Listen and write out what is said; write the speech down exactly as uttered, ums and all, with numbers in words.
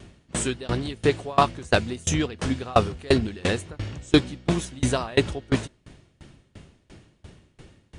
Ce dernier fait croire que sa blessure est plus grave qu'elle ne l'est, ce qui pousse Lisa à être au petit